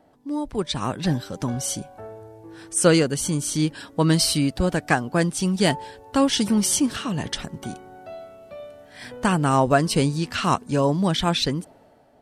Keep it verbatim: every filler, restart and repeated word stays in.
摸不着任何东西。所有的信息，我们许多的感官经验都是用信号来传递。大脑完全依靠由末梢神